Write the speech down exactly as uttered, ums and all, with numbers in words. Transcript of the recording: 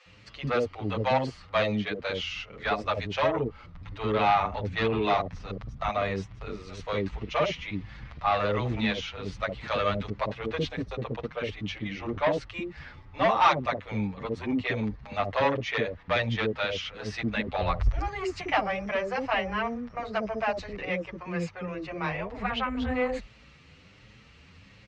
Skid zespół The Boss będzie też Gwiazda Wieczoru, która od wielu lat znana jest ze swojej twórczości, ale również z takich elementów patriotycznych, chcę to podkreślić, czyli Żurkowski. No a takim rodzynkiem na torcie będzie też Sydney Pollack. No to jest ciekawa impreza, fajna. Można popatrzeć, jakie pomysły ludzie mają. Uważam, że jest